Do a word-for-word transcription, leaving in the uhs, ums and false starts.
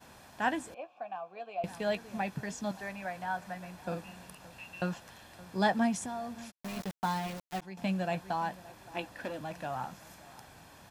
that is it for now, really. I feel like my personal journey right now is my main focus of let myself redefine everything that I thought I couldn't let go of.